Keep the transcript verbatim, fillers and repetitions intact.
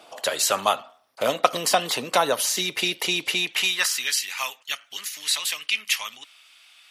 際新聞。響北京申請加入 C P T P P 一事嘅時候，日本副首相兼財務